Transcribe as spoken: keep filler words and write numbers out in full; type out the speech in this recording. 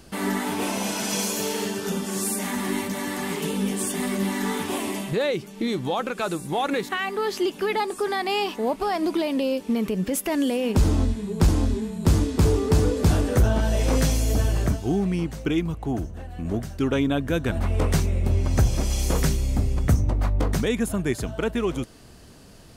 ఈ వాటర్ కాదు varnish. Hand wash liquid అనుకున్నానే. Oppo ఎందుకులేండి, నేను తినిపిస్తానులే. భూమి ప్రేమకు ముగ్ధుడైన గగన్. మేఘ సందేశం ప్రతిరోజు